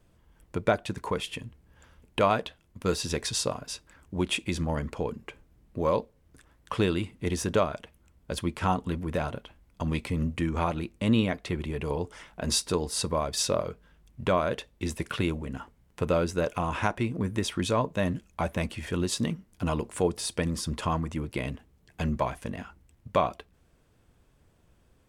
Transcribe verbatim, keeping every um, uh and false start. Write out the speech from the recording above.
But back to the question, diet versus exercise, which is more important? Well, clearly it is the diet, as we can't live without it, and we can do hardly any activity at all and still survive. So diet is the clear winner. For those that are happy with this result, then I thank you for listening, and I look forward to spending some time with you again, and bye for now. But